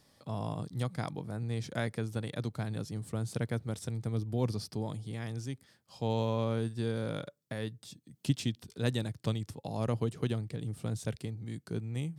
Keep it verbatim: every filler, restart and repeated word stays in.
a nyakába venni, és elkezdeni edukálni az influencereket, mert szerintem ez borzasztóan hiányzik, hogy egy kicsit legyenek tanítva arra, hogy hogyan kell influencerként működni,